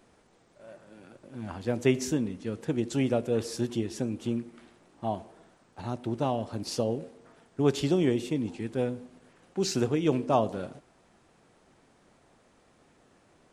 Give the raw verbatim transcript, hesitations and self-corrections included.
呃嗯，好像这一次你就特别注意到这十节圣经，哦，把它读到很熟。如果其中有一些你觉得不时的会用到的，